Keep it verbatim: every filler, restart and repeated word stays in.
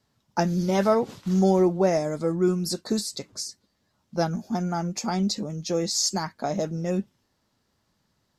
I'm never more aware of a room's acoustics than when I'm trying to enjoy a snack I have no